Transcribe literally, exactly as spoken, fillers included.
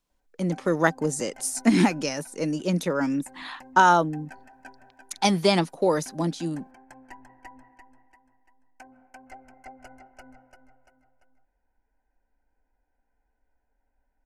in the prerequisites, I guess, in the interims. Um, and then, of course, once you